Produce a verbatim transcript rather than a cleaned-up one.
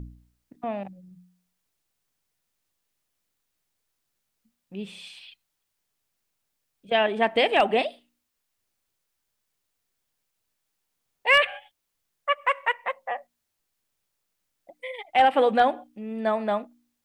Não. Vixe. Já, já teve alguém? Ela falou não, não, não.